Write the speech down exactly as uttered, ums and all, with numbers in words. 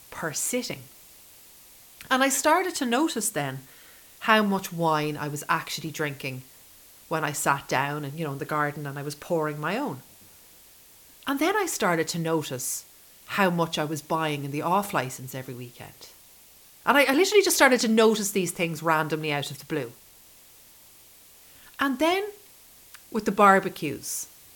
per sitting. And I started to notice then how much wine I was actually drinking when I sat down and, you know, in the garden and I was pouring my own. And then I started to notice how much I was buying in the off license every weekend. And I, I literally just started to notice these things randomly out of the blue. And then with the barbecues,